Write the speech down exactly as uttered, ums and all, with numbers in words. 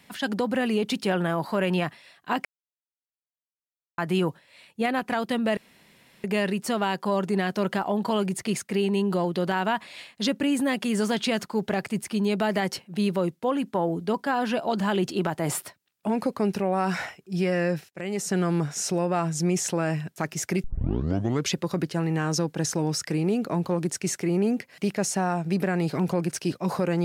Avšak dobre liečiteľné ochorenia. Ak Jana Trautenberger-Ricová, koordinátorka onkologických screeningov, dodáva, že príznaky zo začiatku prakticky nebadať, vývoj polypov dokáže odhaliť iba test. Onkokontrola je v prenesenom slova zmysle taký skrytý, lepšie pochopiteľný názov pre slovo screening, onkologický screening. Týka sa vybraných onkologických ochorení,